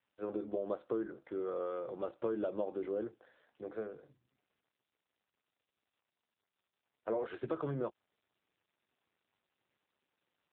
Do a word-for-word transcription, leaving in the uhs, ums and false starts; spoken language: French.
Bon, on m'a spoil que euh, on m'a spoil la mort de Joël. Donc, euh... alors je sais pas comment il meurt.